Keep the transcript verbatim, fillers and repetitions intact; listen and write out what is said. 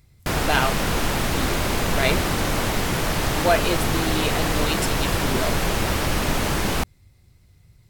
about you, right? What is the anointing, if you will?